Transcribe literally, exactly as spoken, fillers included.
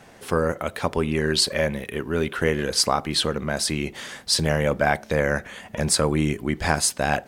for a couple years, and it really created a sloppy, sort of messy scenario back there. And so we, we passed that